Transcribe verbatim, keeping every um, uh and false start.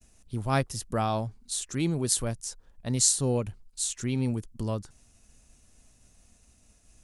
He wiped his brow, streaming with sweat, and his sword, streaming with blood.